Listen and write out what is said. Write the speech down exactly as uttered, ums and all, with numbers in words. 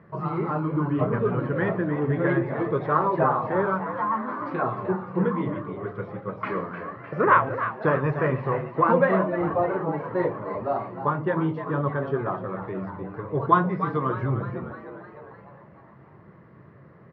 A Ludovica, velocemente Ludovica, innanzitutto ciao, buonasera. Ciao. Come vivi tu questa situazione? Bravo, cioè nel senso, quanti, quanti amici ti hanno cancellato da Facebook? O quanti si sono aggiunti?